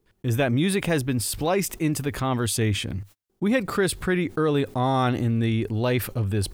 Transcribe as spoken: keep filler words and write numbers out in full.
is that music has been spliced into the conversation. We had Chris pretty early on in the life of this